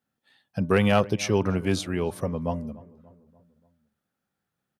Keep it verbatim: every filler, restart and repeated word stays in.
and bring out the children of Israel from among them.